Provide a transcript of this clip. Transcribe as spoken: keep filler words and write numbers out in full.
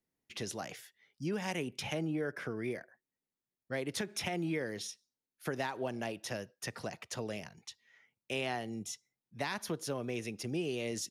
his life. You had a ten-year career, right? It took ten years for that one night to to click, to land. And that's what's so amazing to me is